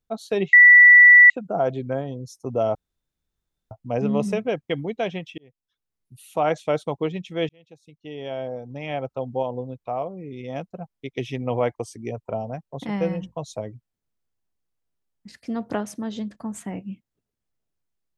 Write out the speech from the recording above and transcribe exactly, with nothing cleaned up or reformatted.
a seriedade, né, em estudar. Mas você Uhum. vê, porque muita gente faz faz concurso, a gente vê gente, assim, que, eh, nem era tão bom aluno e tal, e entra. Por que que a gente não vai conseguir entrar, né? Com certeza a gente É, consegue. acho que no próximo a gente consegue.